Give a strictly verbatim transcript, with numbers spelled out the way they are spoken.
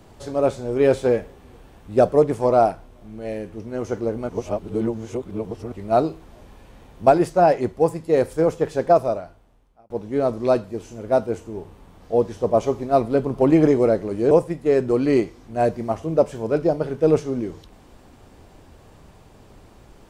Σήμερα συνεδρίασε για πρώτη φορά με τους νέους εκλεγμένους από το Λουμπισοκ. Μάλιστα υπόθηκε ευθέως και ξεκάθαρα από τον κύριο Ανδρουλάκη και τους συνεργάτες του ότι στο Πασόκ Κινάλ βλέπουν πολύ γρήγορα εκλογές. Δόθηκε εντολή να ετοιμαστούν τα ψηφοδέλτια μέχρι τέλος Ιουλίου.